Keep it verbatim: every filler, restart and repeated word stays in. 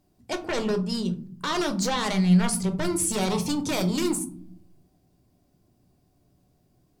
è quello di alloggiare nei nostri pensieri finché l'ins-